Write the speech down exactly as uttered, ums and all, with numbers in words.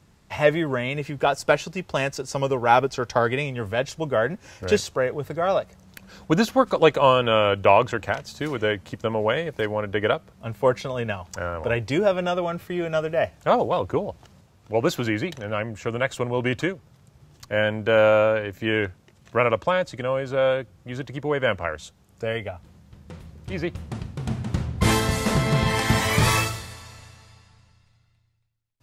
heavy rain, if you've got specialty plants that some of the rabbits are targeting in your vegetable garden, right. just spray it with the garlic. Would this work like on uh, dogs or cats too? Would they keep them away if they want to dig it up? Unfortunately, no. Uh, well. But I do have another one for you another day. Oh, well, cool. Well, this was easy, and I'm sure the next one will be too. And uh, if you run out of plants, you can always uh, use it to keep away vampires. There you go. Easy.